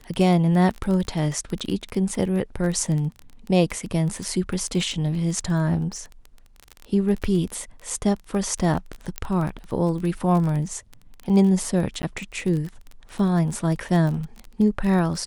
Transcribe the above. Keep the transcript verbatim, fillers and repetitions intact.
Again, in that protest which each considerate person makes against the superstition of his times, he repeats, step for step, the part of old reformers, and in the search after truth finds, like them, new perils